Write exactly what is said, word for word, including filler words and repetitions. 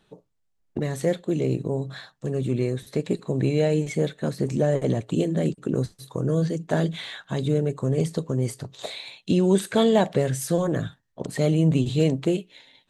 Me acerco y le digo, bueno, Julia, usted que convive ahí cerca, usted es la de la tienda y los conoce, tal, ayúdeme con esto, con esto. Y buscan la persona, o sea, el indigente,